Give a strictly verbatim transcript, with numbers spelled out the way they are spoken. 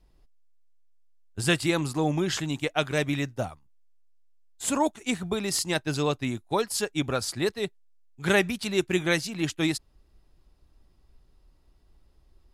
Затем злоумышленники ограбили дам. С рук их были сняты золотые кольца и браслеты. Грабители пригрозили, что если